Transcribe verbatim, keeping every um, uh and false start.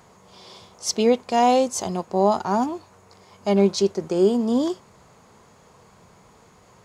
Spirit guides, ano po ang energy today ni